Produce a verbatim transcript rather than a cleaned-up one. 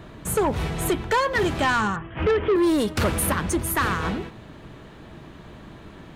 ศุกร์ สิบเก้านาฬิกา ดูทีวีกดสามสิบสาม